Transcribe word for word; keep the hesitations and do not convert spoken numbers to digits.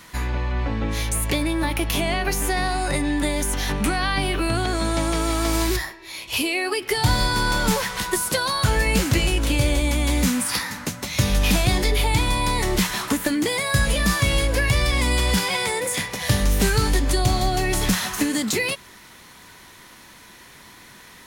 spinning like a carousel in this bright room. Here we go, the story begins, hand in hand with a million grins. Through the doors, through the dreams.